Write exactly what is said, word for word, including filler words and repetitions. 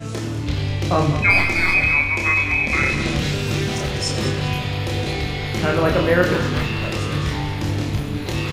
Um, kind of like America.